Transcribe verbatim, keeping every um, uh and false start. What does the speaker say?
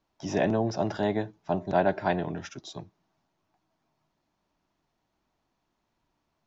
Diese Änderungsanträge fanden leider keine Unterstützung.